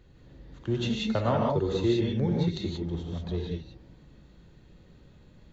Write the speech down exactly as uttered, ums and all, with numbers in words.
включить канал карусель, мультики буду смотреть.